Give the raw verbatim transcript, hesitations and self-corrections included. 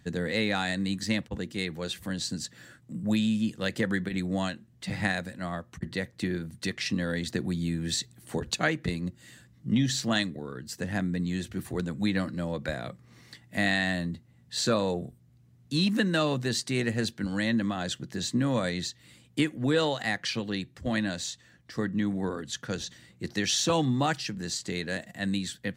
their A I. And the example they gave was, for instance, we, like everybody, want to have in our predictive dictionaries that we use for typing new slang words that haven't been used before that we don't know about. And so even though this data has been randomized with this noise, it will actually point us toward new words, because if there's so much of this data and these